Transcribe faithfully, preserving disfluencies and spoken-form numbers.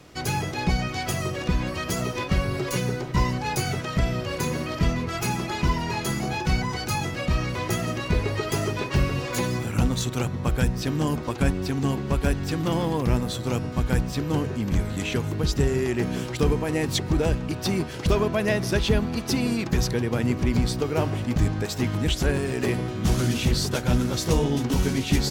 Рано с утра, пока темно, пока темно, пока темно. Рано с утра, пока темно, и мир еще в постели. Чтобы понять, куда идти, чтобы понять, зачем идти, без колебаний прими сто грамм, и ты достигнешь цели. Ну-ка, мечи стаканы на стол, ну-ка, мечи